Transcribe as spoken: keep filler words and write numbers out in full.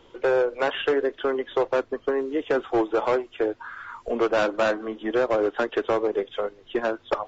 به نشر الکترونیک صحبت میکنیم، یکی از حوزه هایی که اون رو در بر میگیره قاعدتا کتاب الکترونیکی هست.